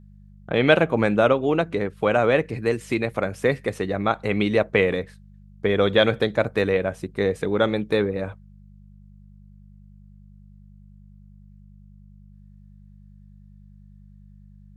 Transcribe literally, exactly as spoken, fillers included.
A mí me recomendaron una que fuera a ver, que es del cine francés, que se llama Emilia Pérez, pero ya no está en cartelera, así que seguramente vea.